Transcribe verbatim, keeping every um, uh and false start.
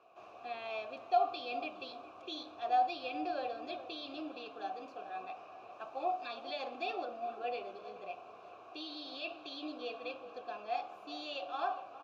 Without end D D அதாவது end word வந்து டீனே முடியக்கூடாதுன்னு சொல்கிறாங்க. அப்போது நான் இதில் இருந்தே ஒரு மூணு வேர்டு எழுது எழுதுகிறேன். டிஇஏ டி நீங்கள் ஏற்கனவே கொடுத்துருக்காங்க. சிஏஆர்